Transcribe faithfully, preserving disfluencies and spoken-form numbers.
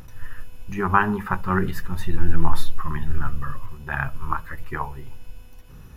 Giovanni Fattori is considered the most prominent member of the Macchiaioli.